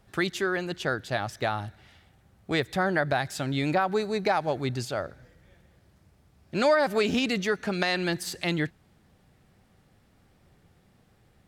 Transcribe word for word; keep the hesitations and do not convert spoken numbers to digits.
preacher in the church house, God, we have turned our backs on you. And God, we, we've got what we deserve. Nor have we heeded your commandments and your